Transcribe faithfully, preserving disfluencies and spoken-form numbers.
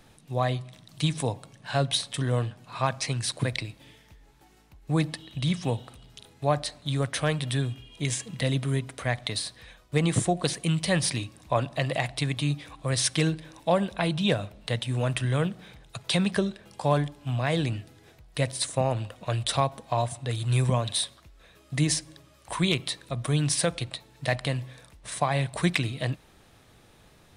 Why deep work helps to learn hard things quickly. With deep work, what you are trying to do is deliberate practice. When you focus intensely on an activity or a skill or an idea that you want to learn, a chemical called myelin gets formed on top of the neurons. This creates a brain circuit that can fire quickly and